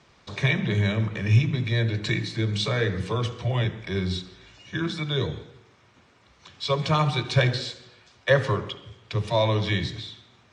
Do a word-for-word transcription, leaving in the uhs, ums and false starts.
came to him, and he began to teach them, saying, the first point is, here's the deal. Sometimes it takes effort to follow Jesus.